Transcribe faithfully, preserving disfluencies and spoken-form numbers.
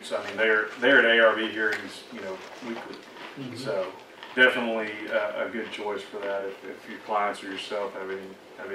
So I mean, they're they're at A R B hearings, you know, weekly. Mm-hmm. So definitely uh, a good choice for that if, if your clients or yourself have any have any